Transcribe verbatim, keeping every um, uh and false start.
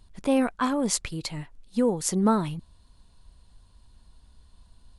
They are ours, Peter, yours and mine.